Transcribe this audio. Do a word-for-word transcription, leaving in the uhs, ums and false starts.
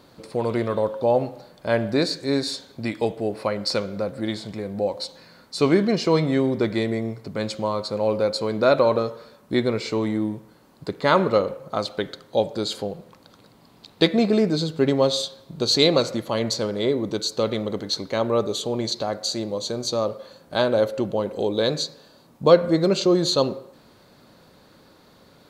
Phonarena dot com, and this is the Oppo Find seven that we recently unboxed. So we've been showing you the gaming, the benchmarks and all that. So in that order, we're going to show you the camera aspect of this phone. Technically, this is pretty much the same as the Find seven A with its thirteen megapixel camera, the Sony stacked C MOS sensor and f two point oh lens. But we're going to show you some